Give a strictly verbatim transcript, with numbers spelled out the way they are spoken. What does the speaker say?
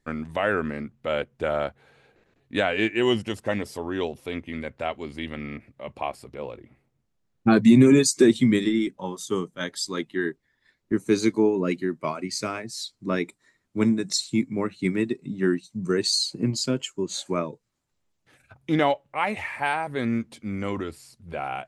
environment. But uh, yeah, it, it was just kind of surreal thinking that that was even a possibility. Have you noticed that humidity also affects like your your physical, like your body size? Like when it's hu more humid, your wrists and such will swell. You know, I haven't noticed that.